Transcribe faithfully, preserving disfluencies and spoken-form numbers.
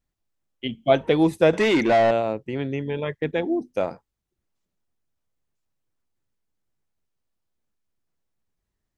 ¿Y cuál te gusta a ti? La, dime, dime la que te gusta.